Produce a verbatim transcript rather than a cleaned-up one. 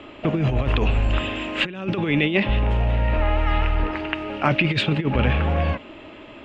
तो कोई होगा तो, फिलहाल तो कोई नहीं है, आपकी किस्मत के ऊपर है।